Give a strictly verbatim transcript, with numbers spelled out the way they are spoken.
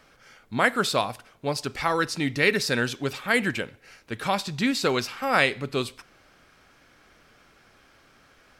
Microsoft wants to power its new data centers with hydrogen. The cost to do so is high, but those